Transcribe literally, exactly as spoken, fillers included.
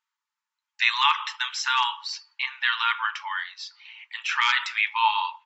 They locked themselves in their laboratories and tried to evolve